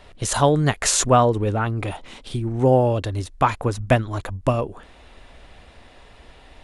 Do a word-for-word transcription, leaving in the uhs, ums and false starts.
His whole neck swelled with anger. He roared and his back was bent like a bow.